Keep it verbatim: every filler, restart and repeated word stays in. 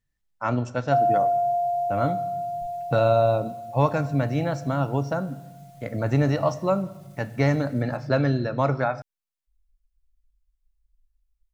عنده مشكله في بيعه. تمام. فهو كان في مدينه اسمها غوثام. يعني المدينه دي اصلا كانت جايه من افلام المارفل.